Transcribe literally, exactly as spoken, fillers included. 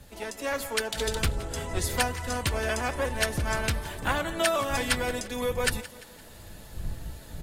Your tears for your pillow. It's fucked up, but your happiness matter. I don't know how you ready to do it, but you